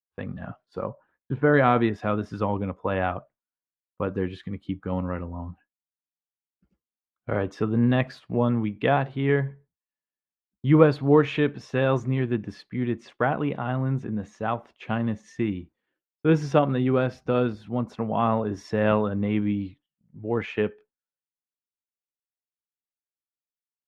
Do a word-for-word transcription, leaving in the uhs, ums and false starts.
thing now. So it's very obvious how this is all going to play out, but they're just going to keep going right along. All right, so the next one we got here. U S warship sails near the disputed Spratly Islands in the South China Sea. So this is something the U S does once in a while, is sail a Navy warship